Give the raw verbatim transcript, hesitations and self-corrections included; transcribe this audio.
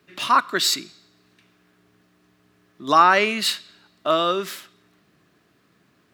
hypocrisy, lies of